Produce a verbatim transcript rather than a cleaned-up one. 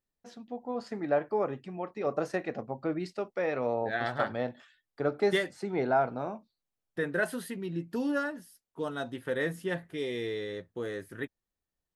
Es un poco similar como Ricky y Morty, otra serie que tampoco he visto, pero pues Ajá. también creo que es Tie- similar, ¿no? Tendrá sus similitudes con las diferencias que, pues, Rick